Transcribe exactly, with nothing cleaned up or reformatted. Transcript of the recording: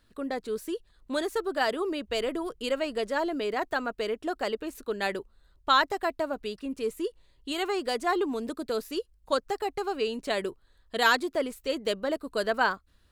కుండా చూసి మునసబుగారు మీ పెరడు ఇరవై గజాల మేర తమ పెరట్లో కలిపేసుకున్నాడు పాత కట్టవ పీకించేసి ఇరవై గజాలు ముందుకు తోసి కొత్త కట్టవ వేయించాడు రాజు తలిస్తే దెబ్బలకు కొదవా?